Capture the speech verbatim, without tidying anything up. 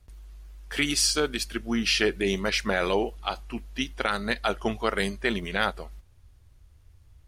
Chris distribuisce dei marshmallow a tutti tranne al concorrente eliminato.